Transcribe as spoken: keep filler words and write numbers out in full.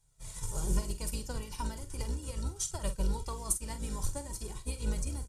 وذلك في إطار الحملات الأمنية المشتركة المتواصلة بمختلف أحياء مدينة